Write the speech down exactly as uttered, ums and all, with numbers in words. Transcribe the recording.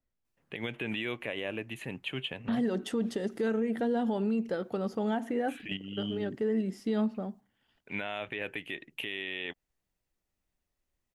Tengo entendido que allá les dicen chuches, Ay, ¿no? los chuches, qué ricas las gomitas. Cuando son ácidas, Dios mío, Sí. qué delicioso. Nada, fíjate que, que